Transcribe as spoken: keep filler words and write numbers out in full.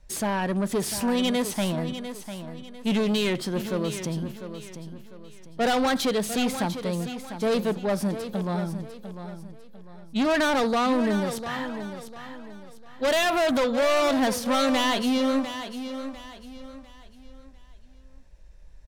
side, and with his sling in his hand, he drew near to the Philistine. But I want you to see something. David wasn't alone. You are not alone in this battle. Whatever the world has thrown at you,